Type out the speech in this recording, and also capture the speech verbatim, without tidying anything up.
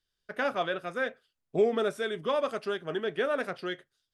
ככה ואין לך זה, הוא מנסה לפגוע בך טרק ואני מגן עליך טרק